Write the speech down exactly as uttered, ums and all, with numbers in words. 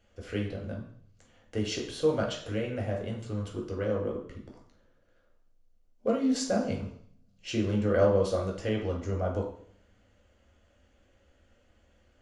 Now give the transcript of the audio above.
the freight on them. They ship so much grain they have influence with the railroad people. What are you studying? She leaned her elbows on the table and drew my book.